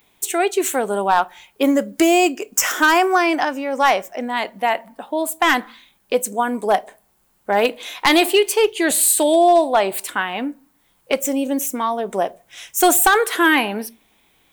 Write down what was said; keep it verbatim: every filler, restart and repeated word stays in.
destroyed you for a little while. In the big timeline of your life, in that, that whole span, it's one blip, right? And if you take your soul lifetime, it's an even smaller blip. So sometimes